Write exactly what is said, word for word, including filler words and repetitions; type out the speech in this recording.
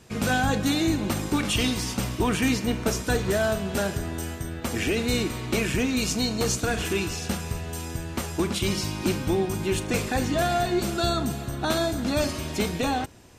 Когда один учись у жизни постоянно, живи и жизни не страшись. Учись, и будешь ты хозяином, а не тебя.